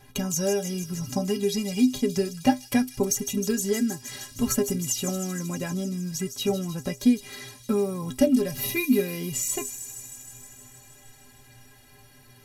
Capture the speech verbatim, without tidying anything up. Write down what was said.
quinze heures et vous entendez le générique de Da Capo. C'est une deuxième pour cette émission. Le mois dernier, nous nous étions attaqués au thème de la fugue et cette